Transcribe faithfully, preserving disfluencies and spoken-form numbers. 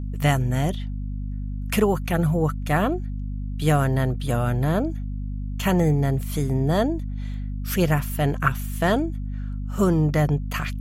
vänner, kråkan Håkan, björnen Björnen, kaninen Finen, giraffen Affen, hunden Tack.